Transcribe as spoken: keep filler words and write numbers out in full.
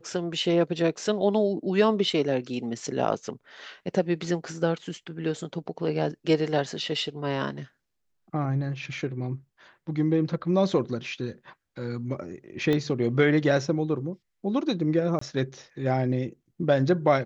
bir şey yapacaksın. Ona uyan bir şeyler giyinmesi lazım. E tabii bizim kızlar süslü biliyorsun, topukla gel gelirlerse şaşırma yani. Aynen, şaşırmam. Bugün benim takımdan sordular işte, e, ba- şey soruyor, böyle gelsem olur mu? Olur dedim, gel Hasret. Yani bence ba-